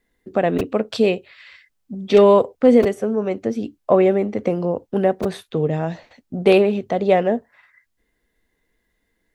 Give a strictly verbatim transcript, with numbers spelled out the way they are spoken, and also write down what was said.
para mí porque yo, pues en estos momentos, y obviamente tengo una postura de vegetariana,